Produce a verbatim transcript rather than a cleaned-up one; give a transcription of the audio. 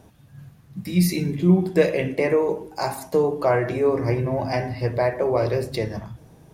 These include the Enterophthorhyncho, rhino, and hepatovirus genera.